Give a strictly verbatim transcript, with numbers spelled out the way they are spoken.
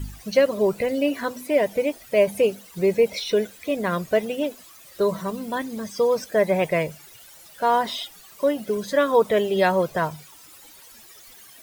जब होटल ने हमसे अतिरिक्त पैसे विविध शुल्क के नाम पर लिए तो हम मन मसोस कर रह गए। काश कोई दूसरा होटल लिया होता।